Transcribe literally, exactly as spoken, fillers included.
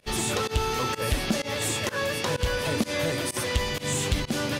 Okay. Hey, hey, hey.